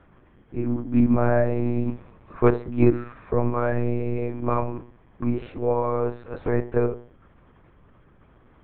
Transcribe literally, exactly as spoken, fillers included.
It would be my first gift from my mom, which was a sweater.